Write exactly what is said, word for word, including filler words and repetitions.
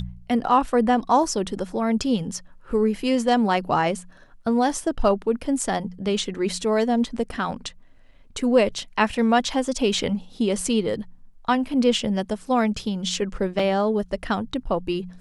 and offered them also to the Florentines, who refused them likewise, unless the Pope would consent they should restore them to the Count, to which, after much hesitation, he acceded, on condition that the Florentines should prevail with the Count de' Popi